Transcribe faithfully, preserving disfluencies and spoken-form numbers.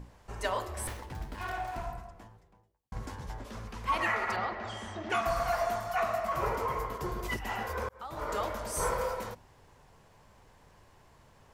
Dogs. Pedigree dogs. Old dogs.